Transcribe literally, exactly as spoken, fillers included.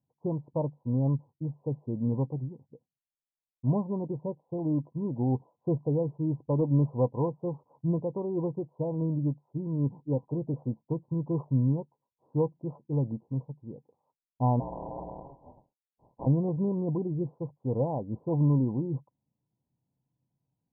чем спортсмен из соседнего подъезда. Можно написать целую книгу, состоящую из подобных вопросов, на которые в официальной медицине и открытых источниках нет четких и логичных ответов. А они нужны мне были еще вчера, еще в нулевых,